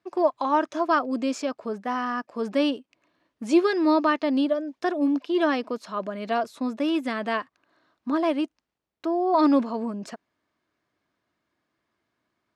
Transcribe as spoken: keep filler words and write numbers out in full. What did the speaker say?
को अर्थ वा उद्देश्य खोज्दा खोज्दै जीवन मबाट निरन्तर उम्किरहेको छ भनेर सोच्दै जाँदा मलाई रित्तो अनुभव हुन्छ।